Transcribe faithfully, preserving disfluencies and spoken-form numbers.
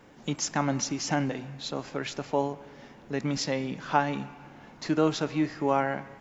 It's Come and See Sunday. So first of all, let me say hi to those of you who are